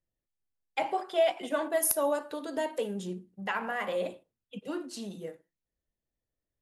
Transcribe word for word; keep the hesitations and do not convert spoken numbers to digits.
É porque João Pessoa tudo depende da maré e do dia.